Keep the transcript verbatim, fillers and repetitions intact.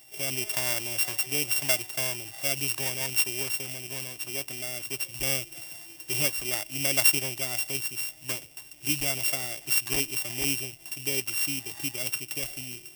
family time, man. So today is somebody's time and have this going on, for warfare money going on, to recognize what you've done. It helps a lot. You might not see it on God's faces, but deep down inside, it's great, it's amazing today to see that people actually care for you.